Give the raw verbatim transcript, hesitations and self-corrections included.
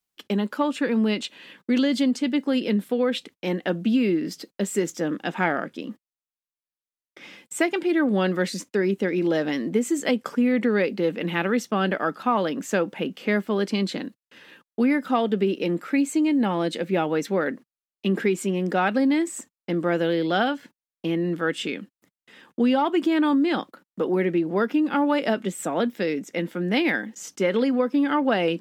in a culture in which religion typically enforced and abused a system of hierarchy. Second Peter one, verses three through eleven. This is a clear directive in how to respond to our calling, so pay careful attention. We are called to be increasing in knowledge of Yahweh's word, increasing in godliness, in brotherly love, and in virtue. We all began on milk, but we're to be working our way up to solid foods, and from there, steadily working our way